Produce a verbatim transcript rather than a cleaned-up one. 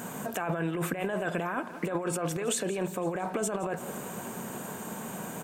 acceptaven l'ofrena de gra, llavors els déus serien favorables a la batalla.